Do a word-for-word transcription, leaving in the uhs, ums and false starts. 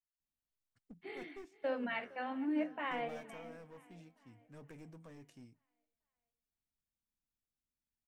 Tomara que ela não repare, Tomara que ela. né? Eu vou fingir aqui. Não, eu peguei do banho aqui.